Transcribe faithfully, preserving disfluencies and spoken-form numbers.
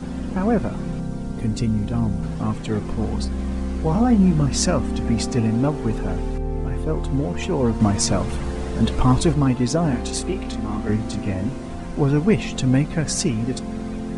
However, continued Alma after a pause, while I knew myself to be still in love with her, I felt more sure of myself, and part of my desire to speak to Marguerite again was a wish to make her see that